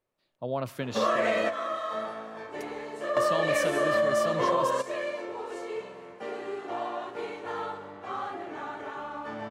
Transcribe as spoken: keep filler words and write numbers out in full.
I want to finish strong. The psalmist said it this way, some trust